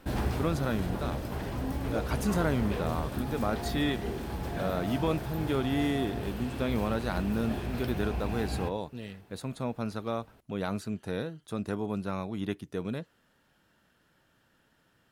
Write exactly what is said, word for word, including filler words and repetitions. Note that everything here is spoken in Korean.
그런 사람입니다. 같은 사람입니다. 그런데 마치 이번 판결이 민주당이 원하지 않는 판결이 내렸다고 해서 네. 성창호 판사가 뭐 양승태 전 대법원장하고 일했기 때문에